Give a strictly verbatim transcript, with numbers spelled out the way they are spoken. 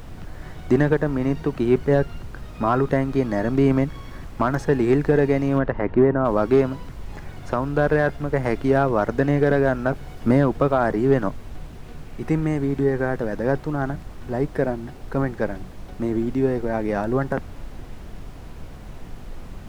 දිනකට මිනිත්තු කිහිපයක් මාළු ටැංකියෙන් නැරඹීමෙන් මනස ලිහිල් කර ගැනීමට හැකි වෙනවා වගේම සෞන්දර්යාත්මක හැකියාව වර්ධනය කරගන්නත් මේ උපකාරී වෙනවා. ඉතින් මේ වීඩියෝ එකකට වැදගත් වුණා නම් ලයික් කරන්න, කමෙන්ට් කරන්න. මේ වීඩියෝ එක ඔයාගේ යාළුවන්ටත්